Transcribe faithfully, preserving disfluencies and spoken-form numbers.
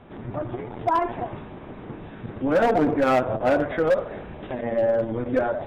What's your excitement? Well, we've got a ladder truck, and we've got